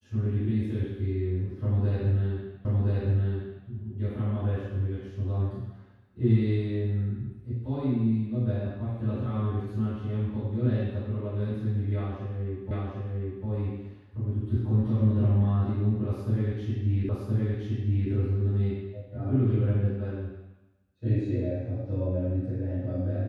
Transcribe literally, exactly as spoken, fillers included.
Ci sono le riprese perché ultramoderne ultramoderne, diaframma aperto mi piacciono tanto. Ehm, e poi vabbè, a parte la trama, i personaggi è un po' violenta, però la violenza che mi piace, e piace, e poi proprio tutto il contorno drammatico, comunque la storia che c'è dietro, la storia che c'è dietro, secondo me è quello che lo rende bello. Sì, sì, è fatto veramente bene. Poi vabbè,